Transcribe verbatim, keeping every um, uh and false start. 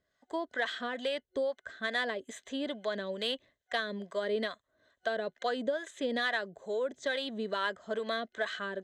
को प्रहारले तोपखानालाई स्थिर बनाउने काम गरेन, तर पैदल सेना र घोडचढी विभागहरूमा प्रहार